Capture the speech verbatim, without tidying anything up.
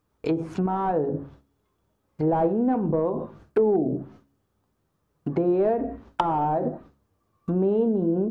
small. Line number two. There are many